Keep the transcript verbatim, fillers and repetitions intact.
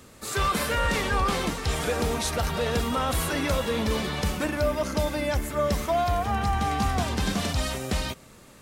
והוא ישלח במעשה ידינו ברוב החוב ויצרוכו